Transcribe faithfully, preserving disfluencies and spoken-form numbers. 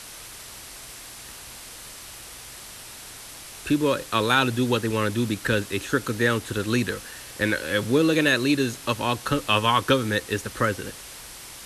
People are allowed to do what they want to do because it trickles down to the leader. And if we're looking at leaders of our of our government, is the president.